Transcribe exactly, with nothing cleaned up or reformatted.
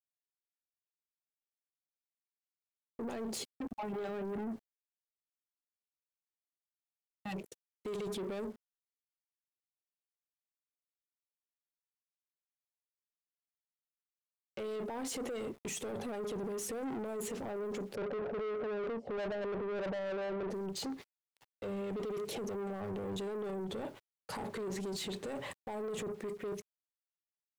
Belki var yani. Evet, deli gibi. Ee, bahçede üç dört tane kedi besliyorum. Maalesef annem çok tatlı kuruyor olduğu için ve ben de bir yere bağlı olmadığım için. Ee, bir de bir kedim vardı önceden, öldü. Kalp krizi geçirdi. Ben de çok büyük bir